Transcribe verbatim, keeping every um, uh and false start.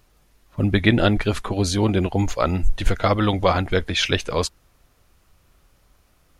Von Beginn an griff Korrosion den Rumpf an, die Verkabelung war handwerklich schlecht ausgeführt.